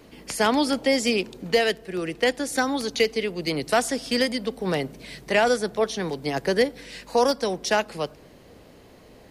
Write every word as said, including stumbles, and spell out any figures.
Само за тези девет приоритета, само за четири години. Това са хиляди документи. Трябва да започнем от някъде. Хората очакват